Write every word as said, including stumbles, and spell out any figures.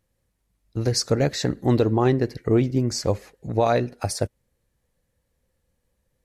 This collection undermined readings of Wilde as a